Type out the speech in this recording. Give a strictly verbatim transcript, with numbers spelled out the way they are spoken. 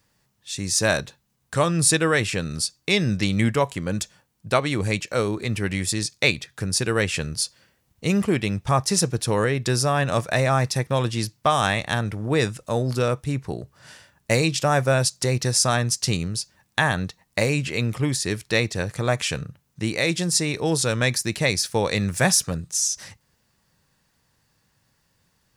She said, Considerations. In the new document, W H O introduces eight considerations, including participatory design of A I technologies by and with older people, age-diverse data science teams, and age-inclusive data collection. The agency also makes the case for investments